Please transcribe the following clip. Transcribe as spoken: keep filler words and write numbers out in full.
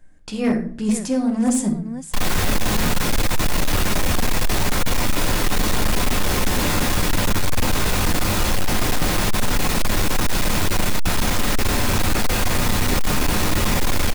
Dear, be Dear, still and listen. And listen.